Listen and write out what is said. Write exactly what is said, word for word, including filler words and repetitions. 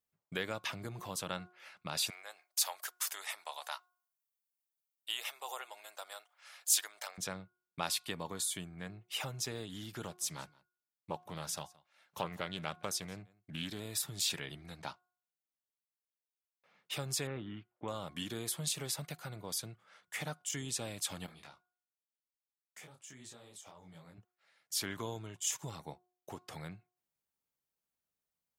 내가 방금 거절한 맛있는 정크푸드 햄버거다. 이 햄버거를 먹는다면 지금 당장 맛있게 먹을 수 있는 현재의 이익을 얻지만 먹고 나서 건강이 나빠지는 미래의 손실을 입는다. 현재의 이익과 미래의 손실을 선택하는 것은 쾌락주의자의 전형이다. 쾌락주의자의 좌우명은 즐거움을 추구하고 고통은